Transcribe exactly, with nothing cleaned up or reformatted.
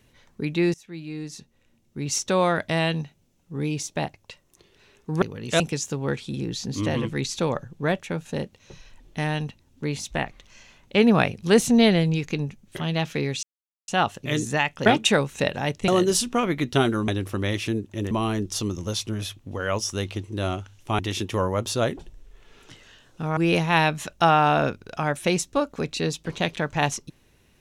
reduce, reuse, restore, and respect. Re- what do you think is the word he used instead mm-hmm. of restore? Retrofit and respect. Anyway, listen in and you can find out for yourself exactly. And, retrofit, I think. Ellen, this is probably a good time to remind information and remind some of the listeners where else they can uh, find addition to our website. All right. We have uh, our Facebook, which is Protect Our Past